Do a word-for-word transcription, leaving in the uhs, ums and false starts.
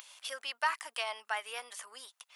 He'll be back again by the end of the week.